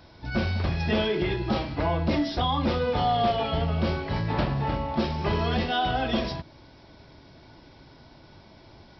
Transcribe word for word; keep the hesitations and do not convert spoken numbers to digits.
Still hit my broken song of love. But I got it.